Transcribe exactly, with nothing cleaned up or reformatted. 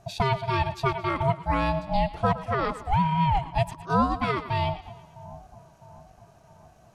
Chef and I are chatting about a brand new podcast. Woo! It's all about me.